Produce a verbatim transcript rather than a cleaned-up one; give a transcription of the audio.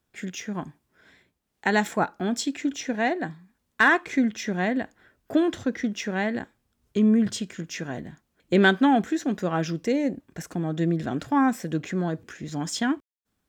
culture, à la fois anticulturelle, aculturelle, contre-culturelle et multiculturelle. Et maintenant, en plus, on peut rajouter, parce qu'en deux mille vingt-trois, hein, ce document est plus ancien,